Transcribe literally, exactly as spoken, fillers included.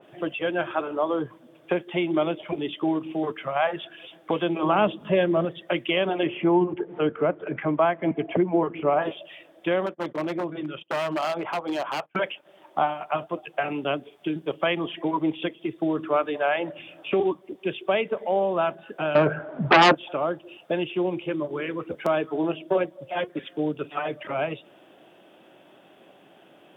Virginia had another fifteen minutes when they scored four tries. But in the last ten minutes, again, and they showed their grit and come back and get two more tries. Dermot McGonigal being the star man, having a hat-trick. Uh, and uh, the final score being sixty-four twenty-nine. So despite all that uh, bad start, Inishowen came away with a try bonus point. In fact, they scored the five tries.